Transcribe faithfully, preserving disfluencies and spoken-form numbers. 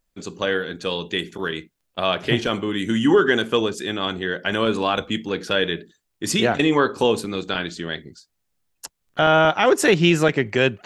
defensive player until day three. Uh, Kayshon Boutte, who you were going to fill us in on here, I know has a lot of people excited. Is he yeah. anywhere close in those dynasty rankings? Uh, I would say he's like a good